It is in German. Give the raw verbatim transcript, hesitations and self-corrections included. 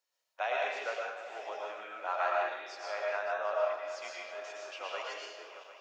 Beide Flottenfuhren parallel zueinander für die südpazifische Richtung.